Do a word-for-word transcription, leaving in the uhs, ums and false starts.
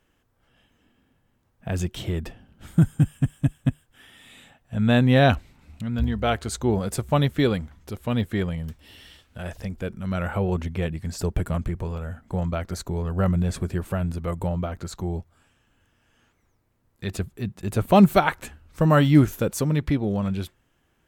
as a kid. And then, yeah, and then you're back to school. It's a funny feeling. It's a funny feeling. And I think that no matter how old you get, you can still pick on people that are going back to school or reminisce with your friends about going back to school. It's a it, it's a fun fact from our youth that so many people want to just